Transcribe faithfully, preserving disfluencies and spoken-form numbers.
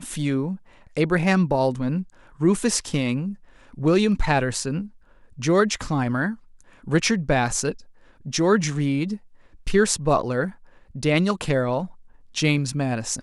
Few, Abraham Baldwin, Rufus King, William Patterson, George Clymer, Richard Bassett, George Reed, Pierce Butler, Daniel Carroll, James Madison.